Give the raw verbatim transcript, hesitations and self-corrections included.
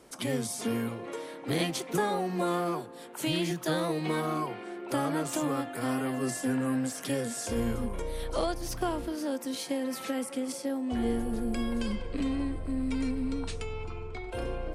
Esqueceu, mente tão mal, finge tão mal. Tá na sua cara, você não me esqueceu. Outros corpos, outros cheiros pra esquecer o meu. hum, hum.